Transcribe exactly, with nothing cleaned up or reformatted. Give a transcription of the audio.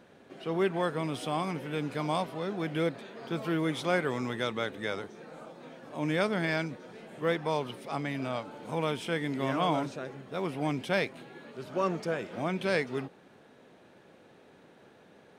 So we'd work on the song, and if it didn't come off, we'd do it two or three weeks later when we got back together. On the other hand, Great Balls, I mean, uh, Whole Lotta Shaking Going yeah, On, shaking. That was one take. It's one take. One take. We'd